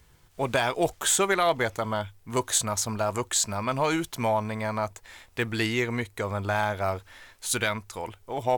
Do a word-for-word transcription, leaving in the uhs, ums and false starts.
och där också vill arbeta med vuxna som lär vuxna, men har utmaningen att det blir mycket av en lärar-studentroll och har